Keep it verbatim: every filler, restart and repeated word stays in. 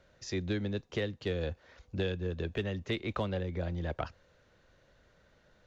c'est deux minutes quelques de, de, de pénalité et qu'on allait gagner la partie.